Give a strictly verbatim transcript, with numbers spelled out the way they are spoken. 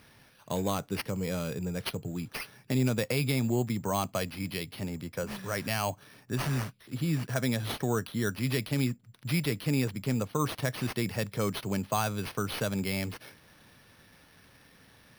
a lot this coming uh, in the next couple weeks. And, you know, the A game will be brought by G J Kinney because right now this is he's having a historic year. G J Kinney, G J Kinney has become the first Texas State head coach to win five of his first seven games.